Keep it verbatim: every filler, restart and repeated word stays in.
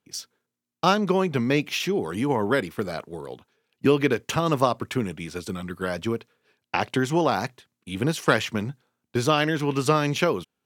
I'm going to make sure you are ready for that world. You'll get a ton of opportunities as an undergraduate. Actors will act, even as freshmen. Designers will design shows.